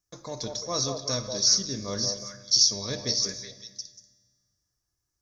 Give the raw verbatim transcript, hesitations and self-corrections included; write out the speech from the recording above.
cinquante-trois octaves de si bémol qui sont répétées.